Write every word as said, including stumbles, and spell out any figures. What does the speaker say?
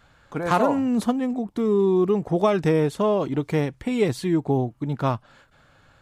그래서 다른 선진국들은 고갈돼서 이렇게 페이 에스 유 고 그러니까